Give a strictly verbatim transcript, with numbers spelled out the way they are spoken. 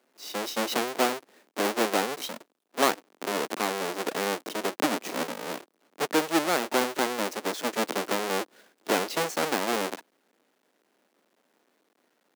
息息相关的一个软体 Line 也有踏入这个 N F T 的布局里面。那根据 Line 官方的这个数据提供呢，两千三百万的